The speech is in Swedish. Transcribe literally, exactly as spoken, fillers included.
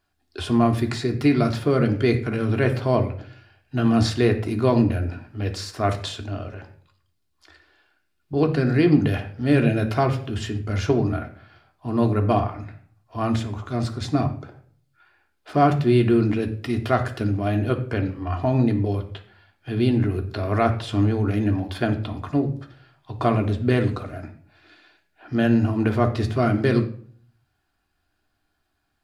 Så man fick se till att fören pekade åt rätt håll när man slet igång den med ett startsnöre. Båten rymde mer än ett halvt dussin personer och några barn och ansågs ganska snabb. Fartvidundret i trakten var en öppen mahognybåt med vindruta och ratt som gjorde inemot femton knop och kallades belgaren. Men om det faktiskt var en belg